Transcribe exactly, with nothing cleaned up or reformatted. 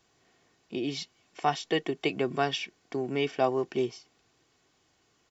it is faster to take the bus to Mayflower Place